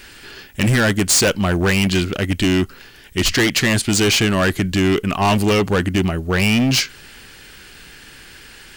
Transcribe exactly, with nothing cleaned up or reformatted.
And here I could set my ranges. I could do a straight transposition, or I could do an envelope where I could do my range.